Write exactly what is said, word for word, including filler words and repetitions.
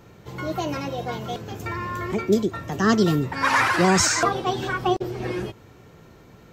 にせんななじゅうごえんで。はい、にリッターガーディレン。よし。